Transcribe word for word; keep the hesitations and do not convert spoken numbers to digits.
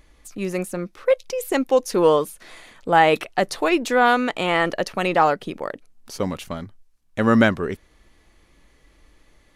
using some pretty simple tools like a toy drum and a twenty dollars keyboard. So much fun. And remember, it